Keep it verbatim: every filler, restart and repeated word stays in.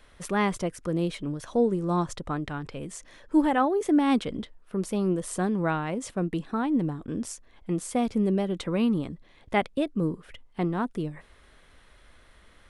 This last explanation was wholly lost upon Dantes, who had always imagined, from seeing the sun rise from behind the mountains and set in the Mediterranean, that it moved and not the earth.